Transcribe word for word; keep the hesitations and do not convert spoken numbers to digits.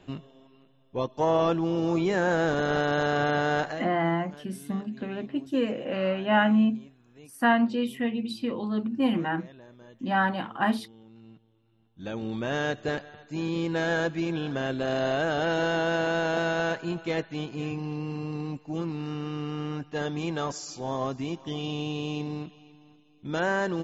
وَقَالُوا يَا Ee, kesinlikle öyle. Peki e, yani sence şöyle bir şey olabilir mi? Yani aşk لَوْ مَا تَأْتِينَا بِالْمَلَائِكَةِ إِن كُنتَ مِنَ الصَّادِقِينَ مَا